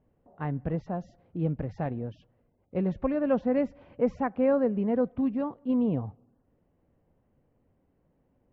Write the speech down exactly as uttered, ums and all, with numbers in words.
a empresas y empresarios. El expolio de los seres es saqueo del dinero tuyo y mío.